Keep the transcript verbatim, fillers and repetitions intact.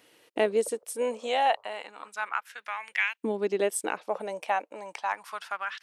Ja, wir sitzen hier, äh, in unserem Apfelbaumgarten, wo wir die letzten acht Wochen in Kärnten in Klagenfurt verbracht